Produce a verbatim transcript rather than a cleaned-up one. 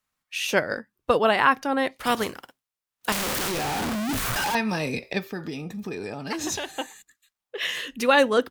Sure. But would I act on it? Probably not. I don't know. Yeah, I might, if we're being completely honest. Do I look